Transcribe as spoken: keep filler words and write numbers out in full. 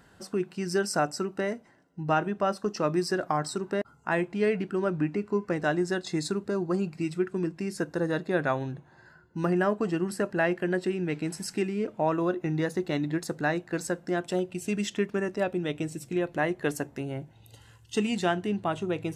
को इक्कीस हज़ार सात सौ रुपये, बारहवीं पास को चौबीस हज़ार आठ सौ रुपये, आईटीआई डिप्लोमा बीटेक को पैंतालीस हज़ार छः सौ रुपये, वहीं ग्रेजुएट को मिलती है सत्तर हज़ार के अराउंड। महिलाओं को जरूर से अप्लाई करना चाहिए इन वैकेंसीज़ के लिए। ऑल ओवर इंडिया से कैंडिडेट्स अप्लाई कर सकते हैं। आप चाहे किसी भी स्टेट में रहते हैं आप इन वैकेंसीज़ के लिए अप्लाई कर सकते हैं। चलिए जानते हैं इन पाँचों वैकेंसी